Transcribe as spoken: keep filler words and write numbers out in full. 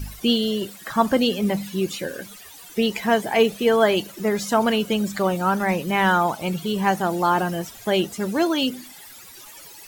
the company in the future, because I feel like there's so many things going on right now and he has a lot on his plate to really